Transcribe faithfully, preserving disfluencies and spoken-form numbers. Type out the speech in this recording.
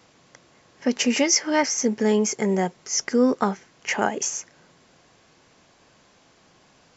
for children who have siblings in the school of choice